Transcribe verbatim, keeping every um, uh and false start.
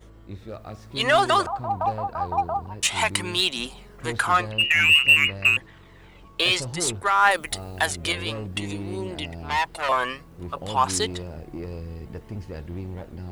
If you're asking you know, me to come dead, I will like Check Meaty, the con is described uh, as giving to the wounded Macron a posset. The, uh, yeah, the things they are doing right now.